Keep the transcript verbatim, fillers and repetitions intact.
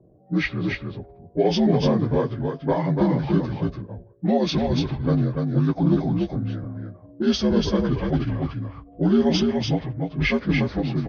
مش مش واظن بعد بعد الوقت بقى عندنا الخيط الخيط الاول ناقص ناقص الثانيه ثانيه واللي كلكم كلكم نسينا ايه سبب اكل الحوت هنا وليه راسي نطط نطط بشكل منفصل